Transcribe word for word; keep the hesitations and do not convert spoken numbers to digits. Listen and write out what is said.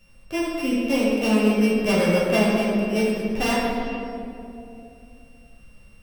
Don't you think anything better than that is the past?